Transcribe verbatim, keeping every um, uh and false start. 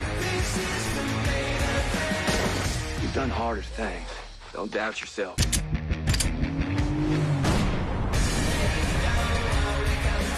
You've done harder things. Don't doubt yourself.